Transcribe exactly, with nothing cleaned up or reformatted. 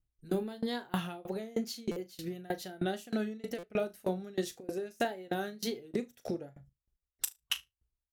Nomanya ahabwenki ekibiina kya National Unity Platform nikikozesa erangi erikutukura?